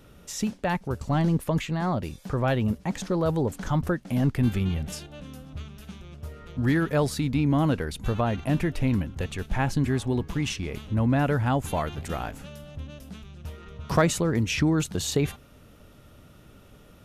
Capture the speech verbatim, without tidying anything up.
seat-back reclining functionality, providing an extra level of comfort and convenience. Rear L C D monitors provide entertainment that your passengers will appreciate no matter how far the drive. Chrysler ensures the safety